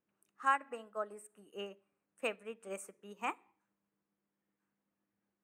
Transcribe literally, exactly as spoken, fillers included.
हर बेंगलीज की ये favourite recipe है।